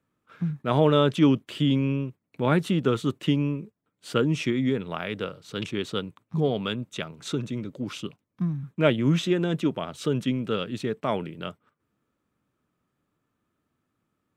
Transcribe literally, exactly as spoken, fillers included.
嗯、然后呢就听，我还记得是听神学院来的神学生跟我们讲圣经的故事。嗯，那有一些呢就把圣经的一些道理呢